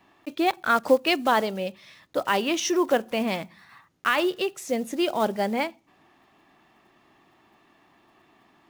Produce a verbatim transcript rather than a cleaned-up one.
के आंखों के बारे में। तो आइए शुरू करते हैं। आई एक सेंसरी ऑर्गन है